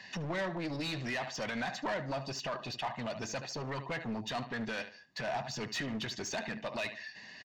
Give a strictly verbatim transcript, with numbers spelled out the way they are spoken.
where we leave the episode, and that's where I'd love to start just talking about this episode real quick, and we'll jump into to episode two in just a second. But like,